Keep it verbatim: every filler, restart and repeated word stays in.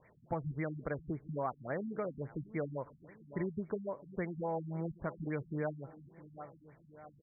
posición de prestigio académico, de prestigio crítico. Tengo mucha curiosidad